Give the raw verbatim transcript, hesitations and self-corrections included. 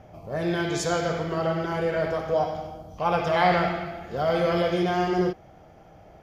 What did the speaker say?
فإن أجسادكم على النار لا تقوى. قال تعالى: يا أيها الذين آمنوا